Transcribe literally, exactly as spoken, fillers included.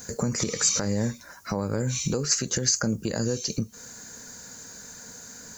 frequently expire. However, those features can be added in